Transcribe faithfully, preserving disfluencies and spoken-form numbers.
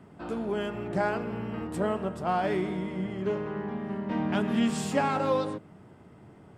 The wind can turn the tide, and these shadows